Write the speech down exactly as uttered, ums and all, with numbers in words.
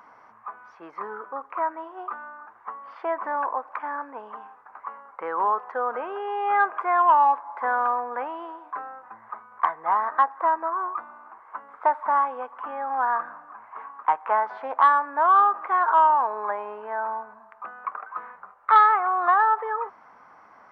静かに静かに手を取り手を取りあなたのささやきはアカシアの香りよ